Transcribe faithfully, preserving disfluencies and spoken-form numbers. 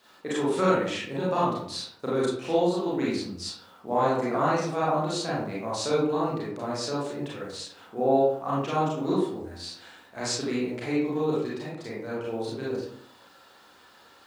It will furnish in abundance the most plausible reasons why the eyes of our understanding are so blinded by self-interest or unjudged willfulness as to be incapable of detecting their plausibility.